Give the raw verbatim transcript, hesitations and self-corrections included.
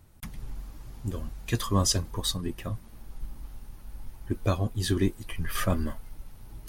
Dans quatre-vingt-cinq pour cent des cas, le parent isolé est une femme.